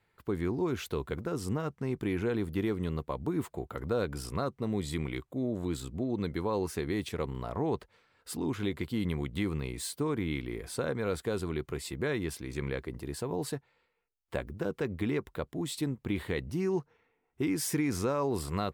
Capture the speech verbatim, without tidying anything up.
Повелось, что когда знатные приезжали в деревню на побывку, когда к знатному земляку в избу набивался вечером народ, слушали какие-нибудь дивные истории или сами рассказывали про себя, если земляк интересовался, тогда-то Глеб Капустин приходил и срезал знатного